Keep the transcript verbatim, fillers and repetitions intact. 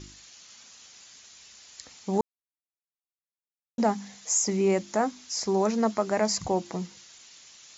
Света сложно по гороскопу.